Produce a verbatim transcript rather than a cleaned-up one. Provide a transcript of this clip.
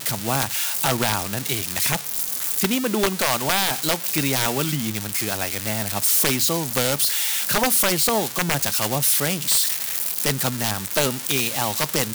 คำว่า around นั่นเองนะครับทีนี้มาดูกันก่อนว่าแล้วกริยาวลีเนี่ยมันคืออะไรกันแน่นะครับ phrasal verbs คำว่า phrasal ก็มาจากคำว่า phrase เป็นคำนามเติม al ก็เป็น